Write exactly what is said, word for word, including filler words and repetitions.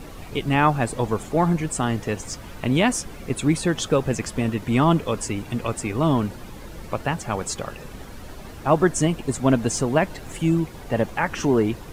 It now has over four hundred scientists, and yes, its research scope has expanded beyond Otzi and Otzi alone, but that's how it started. Albert Zink is one of the select few that have actually